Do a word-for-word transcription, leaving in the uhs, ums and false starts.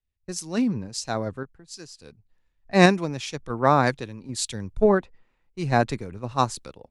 His lameness, however, persisted, and when the ship arrived at an eastern port, he had to go to the hospital.